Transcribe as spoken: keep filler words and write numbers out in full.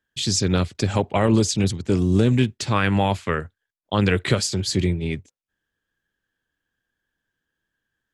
gracious enough to help our listeners with a limited time offer on their custom suiting needs.